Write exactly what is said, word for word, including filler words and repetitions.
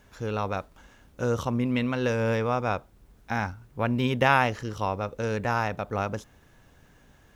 คือเราแบบเออคอมมิตเมนต์มาเลยว่าแบบอ่ะวันนี้ได้คือขอแบบเออได้แบบร้อยเปอร์เซ็นต์